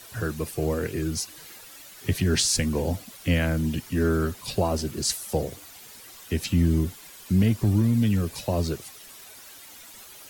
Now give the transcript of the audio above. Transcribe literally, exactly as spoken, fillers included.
heard before is if you're single and your closet is full, if you make room in your closet